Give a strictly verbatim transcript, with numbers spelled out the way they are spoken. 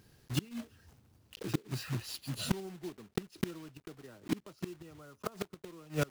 день с Новым годом, тридцать первого декабря. И последняя моя фраза, которую они